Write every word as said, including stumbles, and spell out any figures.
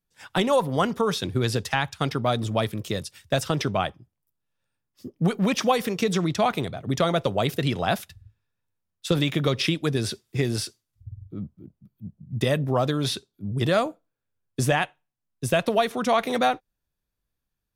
I know of one person who has attacked Hunter Biden's wife and kids. That's Hunter Biden. Wh- which wife and kids are we talking about? Are we talking about the wife that he left so that he could go cheat with his, his dead brother's widow? Is that, is that the wife we're talking about?